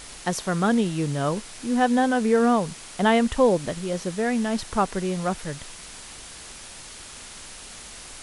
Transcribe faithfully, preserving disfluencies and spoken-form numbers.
As for money, you know, you have none of your own, and I am told that he has a very nice property in Rufford."